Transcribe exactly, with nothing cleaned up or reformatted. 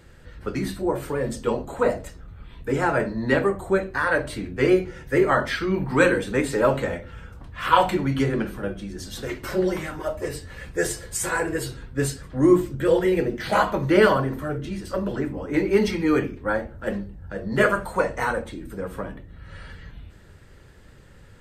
But these four friends don't quit. They have a never quit attitude. They, they are true gritters. And they say, okay, how can we get him in front of Jesus? And so they pull him up this, this side of this, this roof building, and they drop him down in front of Jesus. Unbelievable. In, ingenuity, right? A, a never quit attitude for their friend.